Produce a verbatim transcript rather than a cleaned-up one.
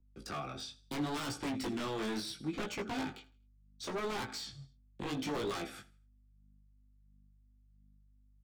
have taught us. And the last thing to know is we got your back. So relax and enjoy life.